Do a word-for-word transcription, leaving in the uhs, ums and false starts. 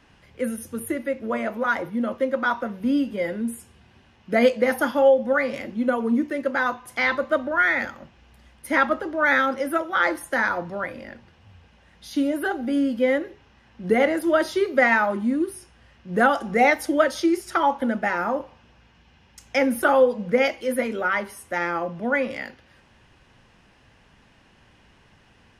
is a specific way of life. You know, think about the vegans. They, that's a whole brand. You know, when you think about Tabitha Brown, Tabitha Brown is a lifestyle brand. She is a vegan. That is what she values. That's what she's talking about. And so that is a lifestyle brand.